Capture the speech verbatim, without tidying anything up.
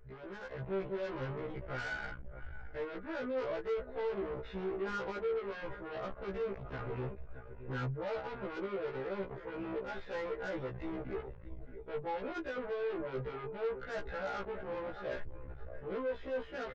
na ɛho hia ma ho yipa ɛyɛ bra no ɔde kɔ n'akyi na ɔde ne manfo akɔde nkitaho na aboa ahoɔne wɔ ne yɔnkofoɔ no asan ayɛ din bio ɔbɔ ho dɛm wɔ de ho krataa ahodoɔ no sɛ wɔn asuasua